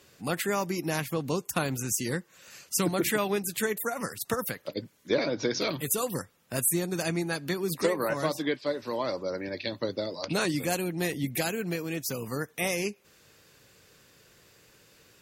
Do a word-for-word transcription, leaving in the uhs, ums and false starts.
Montreal beat Nashville both times this year, so Montreal wins the trade forever. It's perfect. Uh, yeah, I'd say so. It's over. That's the end of the, I mean, that bit was it's great over. For I fought us. a good fight for a while, but I mean, I can't fight that long. No, you so. got to admit, you got to admit when it's over. A,